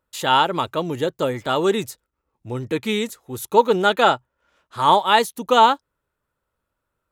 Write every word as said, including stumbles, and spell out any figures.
शार म्हाका म्हज्या तळटावरीच, म्हणटकीच हुस्को करनाका. हांव आयज तुका